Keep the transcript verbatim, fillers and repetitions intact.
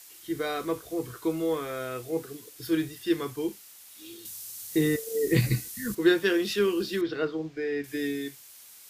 qui va m'apprendre comment euh, rendre, solidifier ma peau. Et on vient faire une chirurgie où je rajoute des, des,